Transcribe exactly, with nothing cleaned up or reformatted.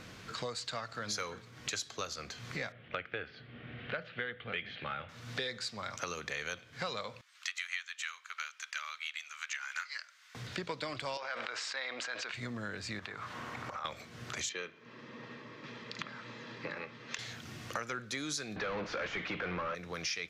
Close talker. And so just pleasant. Yeah. Like this. That's very pleasant. Big smile. Big smile. Hello, David. Hello. Did you hear the joke about the dog eating the vagina? Yeah. People don't all have the same sense of humor as you do. Wow. They should. Yeah. Are there do's and don'ts I should keep in mind when shaking